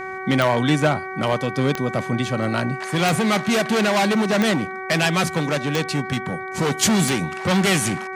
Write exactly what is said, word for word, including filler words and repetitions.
Mimi nawauliza, na watoto wetu watafundishwa na nani? Si lazima pia tuwe na walimu jameni. And I must congratulate you people for choosing. Pongezi.